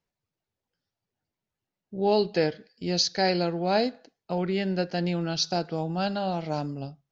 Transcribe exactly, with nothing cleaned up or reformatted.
Walter i Skyler White haurien de tenir una estàtua humana a la Rambla.